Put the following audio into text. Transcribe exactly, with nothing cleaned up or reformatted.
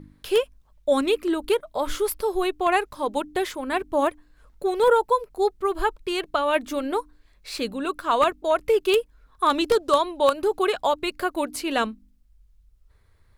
অনেক লোকের অসুস্থ হয়ে পড়ার খবরটা শোনার পর কোনওরকম কুপ্রভাব টের পাওয়ার জন্য সেগুলো খাওয়ার পর থেকেই আমি তো দম বন্ধ করে অপেক্ষা করছিলাম।